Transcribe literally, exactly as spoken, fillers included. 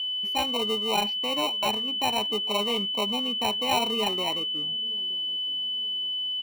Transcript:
izango dugu astero argitaratuko den komunitatea orrialdearekin.